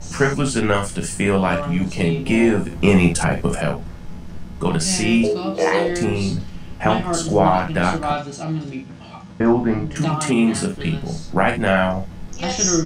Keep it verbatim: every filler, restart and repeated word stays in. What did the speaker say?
privileged enough to feel like you can give any type of help. Go to C nineteen help squad dot com. Building two teams of people right now.